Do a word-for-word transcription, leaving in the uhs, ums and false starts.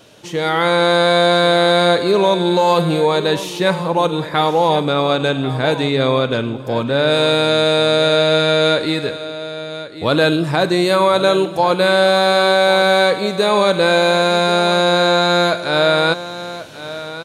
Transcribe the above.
شعائر الله ولا الشهر الحرام ولا الهدي ولا القلائد ولا الهدي ولا القلائد ولا